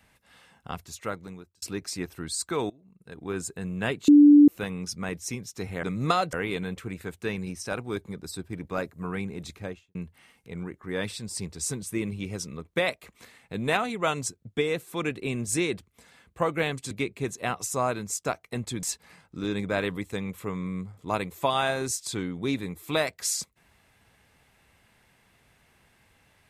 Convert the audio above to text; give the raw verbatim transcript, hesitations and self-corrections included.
After struggling with dyslexia through school, it was in nature things made sense to Harry. The mud, and in twenty fifteen he started working at the Sir Peter Blake Marine Education and Recreation Centre. Since then he hasn't looked back, and now he runs Barefooted N Z, programs to get kids outside and stuck into it, learning about everything from lighting fires to weaving flax.